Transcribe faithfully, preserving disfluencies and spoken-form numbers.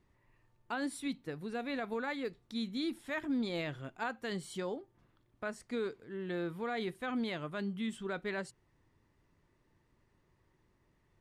Ensuite, vous avez la volaille qui dit fermière. Attention, parce que le volaille fermière vendu sous l'appellation